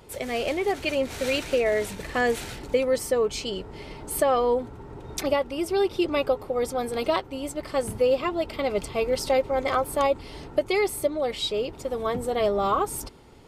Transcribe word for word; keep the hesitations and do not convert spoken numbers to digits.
And I ended up getting three pairs because they were so cheap. So I got these really cute Michael Kors ones, and I got these because they have like kind of a tiger stripe around the outside, but they're a similar shape to the ones that I lost.